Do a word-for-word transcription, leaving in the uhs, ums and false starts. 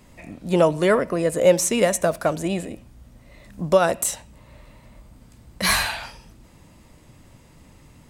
you know, lyrically as an M C, that stuff comes easy. But